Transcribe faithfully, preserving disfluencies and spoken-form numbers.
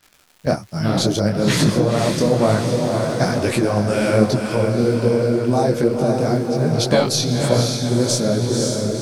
Ja, nou ja, zo zijn er natuurlijk wel een aantal, maar ja, dat je dan uh, gewoon de, de live hele tijd uit, hè, de stand zien van de wedstrijd.